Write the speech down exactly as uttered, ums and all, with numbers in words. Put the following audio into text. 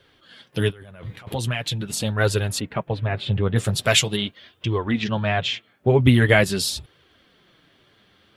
They're either going to couples match into the same residency, couples match into a different specialty, do a regional match. What would be your guys'